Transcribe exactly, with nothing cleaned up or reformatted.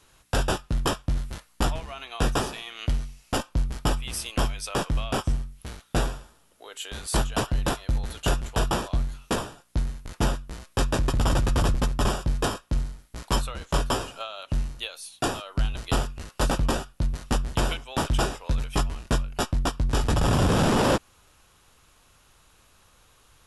all running off the same V C noise up above, which is generating a voltage controlled clock. Sorry, voltage, uh, yes, uh, random gate. So, you could voltage control it if you want, but...